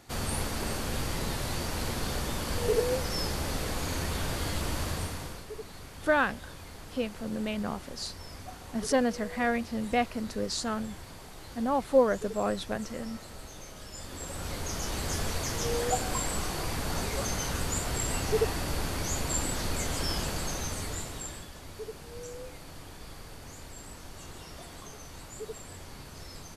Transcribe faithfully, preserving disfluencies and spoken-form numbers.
Frank came from the main office, and Senator Harrington beckoned to his son, and all four of the boys went in.